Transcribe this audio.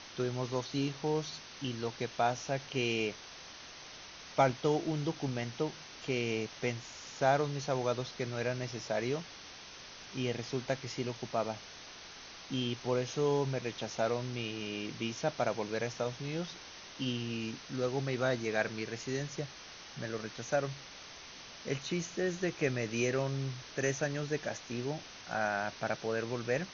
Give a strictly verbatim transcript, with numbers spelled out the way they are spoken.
tuvimos dos hijos y lo que pasa que faltó un documento que pensaron mis abogados que no era necesario y resulta que sí lo ocupaba. Y por eso me rechazaron mi visa para volver a Estados Unidos y luego me iba a llegar mi residencia. Me lo rechazaron. El chiste es de que me dieron tres años de castigo uh, para poder volver.